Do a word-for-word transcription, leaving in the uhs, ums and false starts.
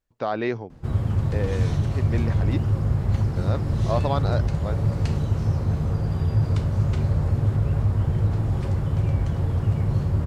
حط عليهم آه، ميتين مللي حليب. تمام. اه طبعا آه، طبعاً.